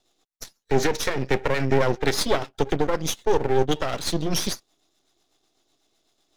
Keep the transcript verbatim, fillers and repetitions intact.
L'esercente prende altresì atto che dovrà disporre o dotarsi di un sistema